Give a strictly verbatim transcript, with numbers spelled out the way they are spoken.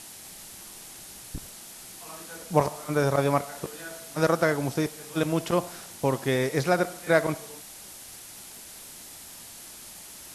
Borja de Radio Marca. Una derrota que, como usted dice, duele mucho porque es la tercera con